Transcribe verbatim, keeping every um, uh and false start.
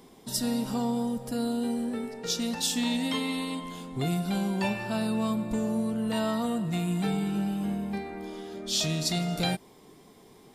最后的结局，为何我还忘不了你？时间改